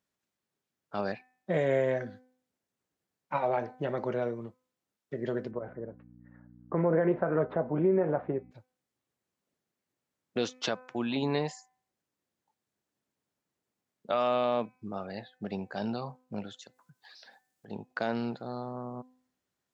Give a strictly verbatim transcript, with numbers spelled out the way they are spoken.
A ver. Eh, ah, vale, ya me acuerdo de uno, que creo que te puede hacer gracia. ¿Cómo organizan los chapulines la fiesta? Los chapulines. Uh, a ver, brincando. Los chapulines. Brincando.